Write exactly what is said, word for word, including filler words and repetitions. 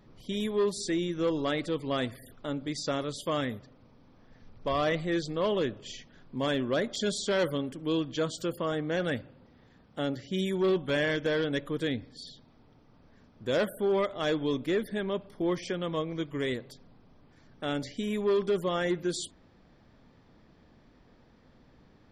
he will see the light of life and be satisfied. By his knowledge, my righteous servant will justify many, and he will bear their iniquities. Therefore I will give him a portion among the great, and he will divide the